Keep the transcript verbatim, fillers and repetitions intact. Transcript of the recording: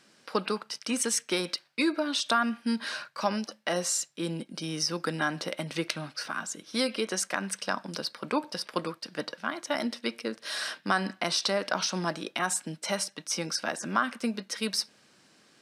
Produkt dieses Gate überstanden, kommt es in die sogenannte Entwicklungsphase. Hier geht es ganz klar um das Produkt. Das Produkt wird weiterentwickelt. Man erstellt auch schon mal die ersten Test- bzw. Marketingbetriebs